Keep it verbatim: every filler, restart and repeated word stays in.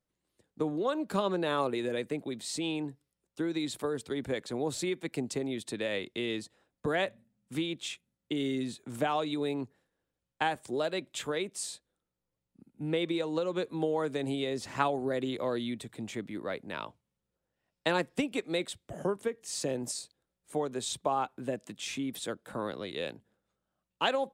The one commonality that I think we've seen through these first three picks, and we'll see if it continues today, is Brett Veach is valuing athletic traits maybe a little bit more than he is how ready are you to contribute right now. And I think it makes perfect sense for the spot that the Chiefs are currently in. I don't